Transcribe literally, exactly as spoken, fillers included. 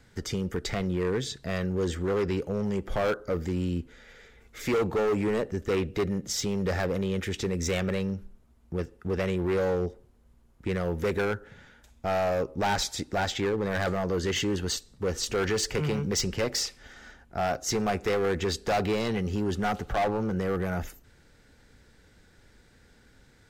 the team for ten years and was really the only part of the field goal unit that they didn't seem to have any interest in examining with with any real, you know, vigor. Uh, last last year when they were having all those issues with with Sturgis kicking, mm-hmm. missing kicks, uh, it seemed like they were just dug in and he was not the problem and they were going to